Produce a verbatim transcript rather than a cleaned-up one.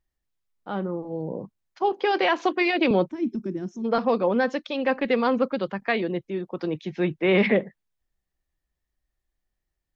あの、東京で遊ぶよりもタイとかで遊んだ方が同じ金額で満足度高いよねっていうことに気づいて、